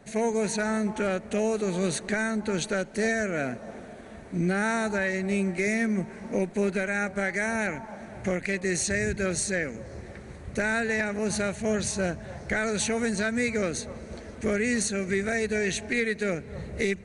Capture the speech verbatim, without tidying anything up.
Fogo santo a todos os cantos da terra. Nada e ninguém o poderá apagar, porque desceu do céu. Tal é a vossa força, caros jovens amigos. Por isso, vivei do Espírito e